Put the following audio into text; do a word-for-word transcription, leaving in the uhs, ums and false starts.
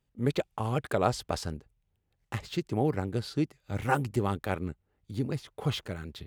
مےٚ چھ art class پسند۔ اسہ چھ تمو رنگو سۭتۍ رنگ دِوان کرنہٕ یم أسۍ خۄش کران چھ۔